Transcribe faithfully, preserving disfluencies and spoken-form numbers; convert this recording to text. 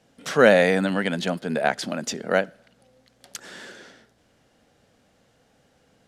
pray, and then we're going to jump into Acts one and two, all right?